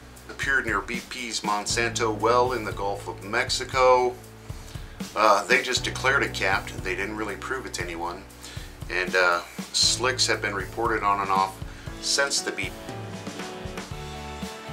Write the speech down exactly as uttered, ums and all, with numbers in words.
appeared near B P's Monsanto well in the Gulf of Mexico. Uh, they just declared it capped. They didn't really prove it to anyone. And uh, slicks have been reported on and off since the B P